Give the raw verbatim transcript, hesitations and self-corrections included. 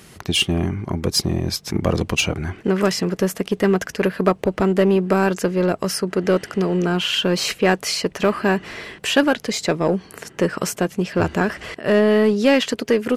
faktycznie obecnie jest bardzo potrzebny. No właśnie, bo to jest taki temat, który chyba po pandemii bardzo wiele osób dotknął. Nasz świat się trochę przewartościował w tych ostatnich latach. Ja jeszcze tutaj wrócę